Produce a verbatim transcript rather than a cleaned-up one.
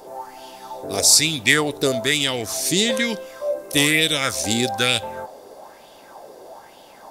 Assim deu também ao Filho ter a vida